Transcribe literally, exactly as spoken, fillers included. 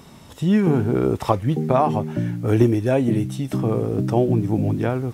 Euh, traduite par euh, les médailles et les titres euh, tant au niveau mondial